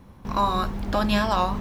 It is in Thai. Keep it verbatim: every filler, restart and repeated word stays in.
อ๋อตัวเนี้ยเหรอ